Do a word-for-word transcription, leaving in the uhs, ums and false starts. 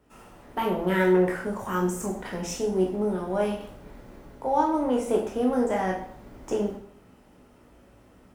แต่งงานมันคือความสุขทั้งชีวิตมึงอะเว้ยก็ว่ามึงมีสิทธิ์ที่มึงจะจริง